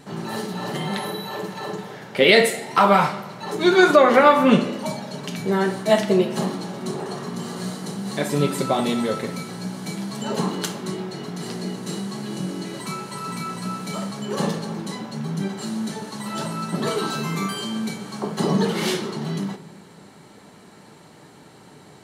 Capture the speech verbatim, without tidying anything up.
Okay, jetzt, aber wir müssen es doch schaffen. Nein, erst die nächste. Erst die nächste Bahn nehmen wir, okay.